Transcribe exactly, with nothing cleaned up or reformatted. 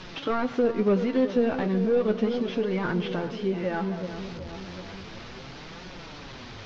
Straße übersiedelte eine höhere technische Lehranstalt hierher.